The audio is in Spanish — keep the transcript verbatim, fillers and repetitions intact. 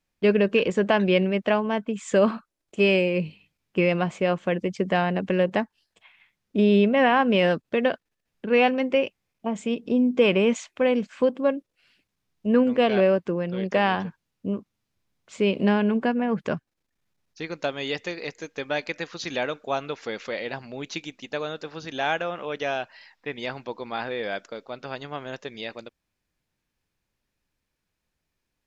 Yo creo que eso también me traumatizó, que, que demasiado fuerte chutaban la pelota y me daba miedo, pero realmente así interés por el fútbol nunca Nunca luego tuve, tuviste mucho. nunca, nu- sí, no, nunca me gustó. Sí, contame, ¿y este, este tema de que te fusilaron, cuándo fue? ¿Fue, eras muy chiquitita cuando te fusilaron o ya tenías un poco más de edad? ¿Cu- ¿Cuántos años más o menos tenías cuando...